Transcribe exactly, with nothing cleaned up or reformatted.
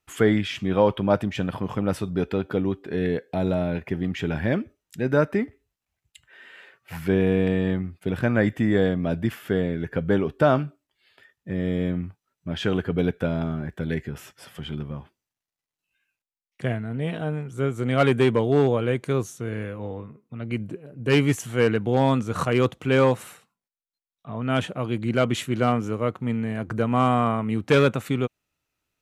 גופי שמירה אוטומטיים שאנחנו יכולים לעשות ביותר קלות על ההרכבים שלהם, לדעתי. ו... ולכן הייתי מעדיף לקבל אותם, מאשר לקבל את, ה... את הלייקרס בסופו של דבר. כן, אני, אני, זה, זה נראה לי די ברור, הלייקרס, או נגיד דייביס ולברון, זה חיות פלייאוף, העונה הרגילה בשבילם זה רק מין הקדמה מיותרת אפילו,